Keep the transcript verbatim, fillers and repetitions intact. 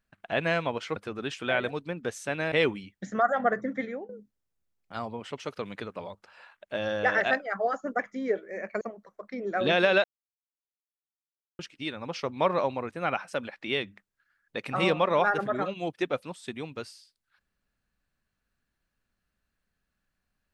انا ما بشرب، تقدريش تقولي على مدمن، بس انا هاوي. بس مره مرتين في اليوم؟ انا ما بشربش اكتر من كده طبعا. لا آه ثانيه، هو اصلا ده كتير، خلينا متفقين الاول. لا لا لا مش كتير، انا بشرب مره او مرتين على حسب الاحتياج، لكن هي مره واحده في اليوم، وبتبقى في نص اليوم بس.